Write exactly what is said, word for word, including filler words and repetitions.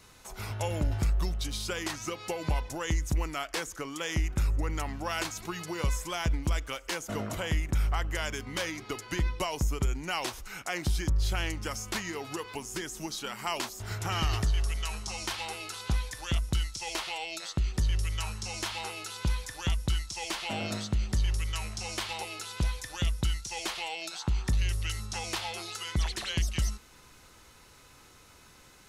Oh, Gucci shades up on my braids when I escalade. When I'm riding spree wheel sliding like a escapade. I got it made, the big boss of the North. Ain't shit changed, I still represent Swisher House. Huh? Tipping on Vovos, wrapped in Vovos. Tipping on Vovos, wrapped in Vovos. Tipping on Vovos, wrapped in Vovos. Pimping Vovos and I'm packing.